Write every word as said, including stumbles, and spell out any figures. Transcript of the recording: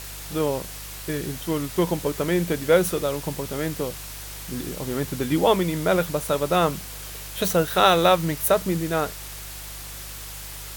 il suo, il suo comportamento è diverso da un comportamento ovviamente degli uomini, melech basar vadam, shesarcha alav mikzat midina.